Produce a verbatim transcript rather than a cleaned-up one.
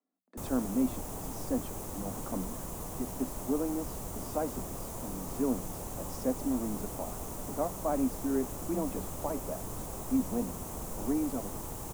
Determination is essential in overcoming them. It's this willingness, decisiveness, and resilience that sets Marines apart. With our fighting spirit, we don't just fight battles, we win them. Marines are the